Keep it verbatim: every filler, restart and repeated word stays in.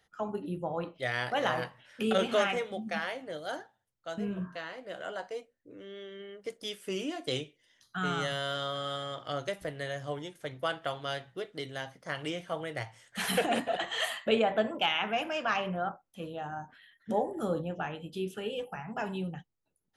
không việc gì vội. Dạ, với lại dạ. đi ừ, còn hai... thêm một cái nữa còn thêm ừ. một cái nữa đó là cái cái chi phí á chị. À. Thì uh, ở cái phần này là hầu như phần quan trọng mà quyết định là khách hàng đi hay không đây này. Bây giờ tính cả vé máy bay nữa thì bốn uh, người như vậy thì chi phí khoảng bao nhiêu nè?